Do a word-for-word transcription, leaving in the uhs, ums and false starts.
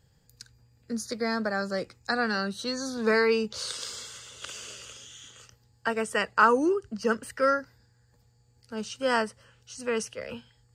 Instagram, but I was like, I don't know. She's just very, like I said, ow, jump scare. Like she has, she's very scary.